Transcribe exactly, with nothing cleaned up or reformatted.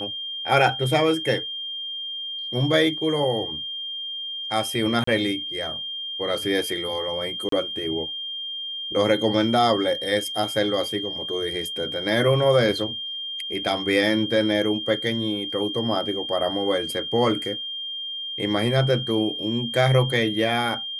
Ahora, tú sabes que un vehículo así, una reliquia, por así decirlo, los vehículos antiguos, lo recomendable es hacerlo así como tú dijiste, tener uno de esos y también tener un pequeñito automático para moverse, porque imagínate tú un carro que ya